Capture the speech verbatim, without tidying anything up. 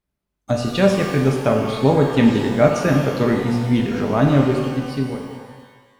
А сейчас я предоставлю слово тем делегациям, которые изъявили желание выступить сегодня.